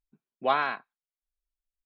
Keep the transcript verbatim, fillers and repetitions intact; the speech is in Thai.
ว่า